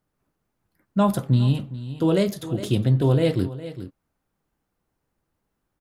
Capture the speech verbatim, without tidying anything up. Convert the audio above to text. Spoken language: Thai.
นอกจากนี้ตัวเลขจะถูกเขียนเป็นตัวเลขหรือ